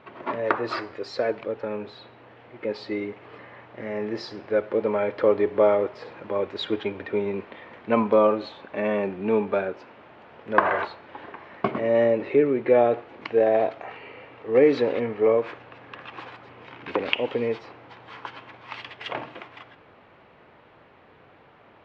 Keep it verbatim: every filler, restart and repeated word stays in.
and this is the side buttons you can see, and this is the button I told you about about the switching between numbers and numpad numbers. And here we got the Razer envelope. I'm gonna open it.